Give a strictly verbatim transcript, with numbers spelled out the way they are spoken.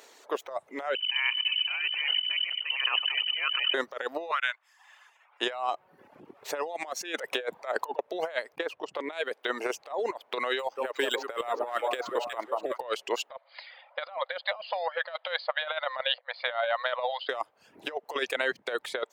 koska näyttää ympäri vuoden. Ja se huomaa siitäkin, että koko puhe keskustan näivettymisestä on unohtunut jo ja fiilistellään vaan keskustan kukoistusta. Ja täällä on tietysti asuu ja käy töissä vielä enemmän ihmisiä ja meillä on uusia joukkoliikenneyhteyksiä